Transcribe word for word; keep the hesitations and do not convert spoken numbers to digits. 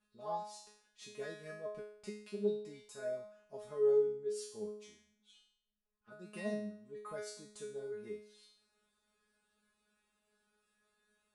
Last, she gave him a particular detail of her own misfortunes, and again requested to know his.